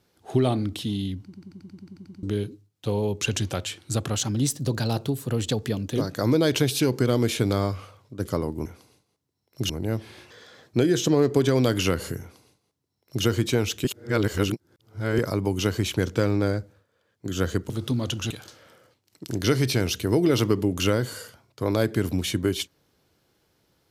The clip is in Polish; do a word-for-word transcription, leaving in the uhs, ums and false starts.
hulanki, by to przeczytać. Zapraszam. List do Galatów, rozdział piąty. Tak, a my najczęściej opieramy się na dekalogu. No, nie? No i jeszcze mamy podział na grzechy. Grzechy ciężkie, albo grzechy śmiertelne, grzechy... Wytłumacz grzechy. Grzechy ciężkie. W ogóle, żeby był grzech, to najpierw musi być